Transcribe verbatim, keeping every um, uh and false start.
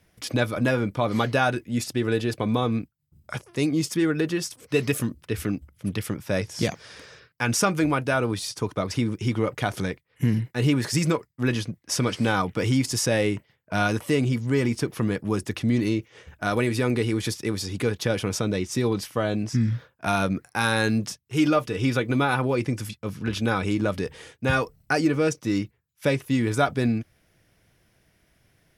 Just never, I've never been part of it. My dad used to be religious. My mum, I think, used to be religious. They're different, different from different faiths. Yeah. And something my dad always used to talk about was he he grew up Catholic, hmm. and he was because he's not religious so much now, but he used to say uh, the thing he really took from it was the community. Uh, when he was younger, he was just it was just, he'd go to church on a Sunday, he'd see all his friends, hmm. um, and he loved it. He was like, no matter what you think of, of religion now, he loved it. Now at university, faith for you, has that been?